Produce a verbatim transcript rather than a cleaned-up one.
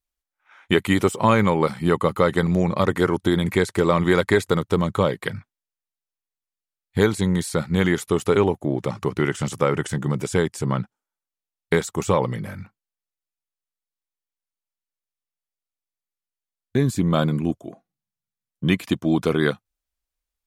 Ja kiitos Ainolle, joka kaiken muun arkirutiinin keskellä on vielä kestänyt tämän kaiken. Helsingissä neljästoista elokuuta tuhatyhdeksänsataayhdeksänkymmentäseitsemän. Esko Salminen. Ensimmäinen luku. Niktipuuteria.